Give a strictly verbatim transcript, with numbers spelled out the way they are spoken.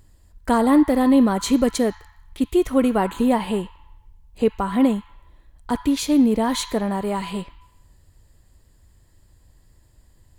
कालांतराने माझी बचत किती थोडी वाढली आहे हे पाहणे अतिशय निराश करणारे आहे.